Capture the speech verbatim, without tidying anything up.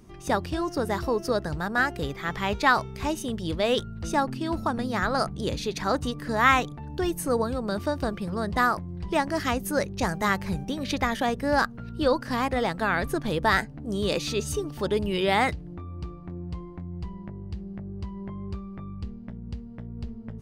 小 Q 坐在后座等妈妈给他拍照，开心比威。小 Q 换门牙了，也是超级可爱。对此，网友们纷纷评论道：“两个孩子长大肯定是大帅哥，有可爱的两个儿子陪伴，你也是幸福的女人。”